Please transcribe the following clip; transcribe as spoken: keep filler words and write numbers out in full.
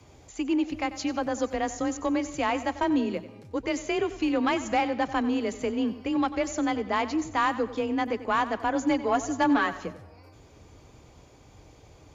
significativa das operações comerciais da família. O terceiro filho mais velho da família, Selim, tem uma personalidade instável que é inadequada para os negócios da máfia.